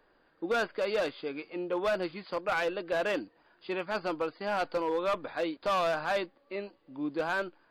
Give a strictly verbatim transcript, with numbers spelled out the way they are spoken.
ugaaska ayaa sheegay in dhawaan heshiis hordhac ay la gaareen Shariif Xasan balse haatan uga baxay taa ahayd in guud ahaan